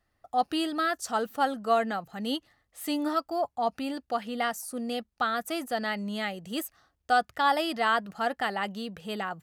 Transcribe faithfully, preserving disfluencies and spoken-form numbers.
अपिलमा छलफल गर्न भनी सिंहको अपिल पहिला सुन्ने पाँचैजना न्यायाधीश तत्कालै रातभरका लागि भेला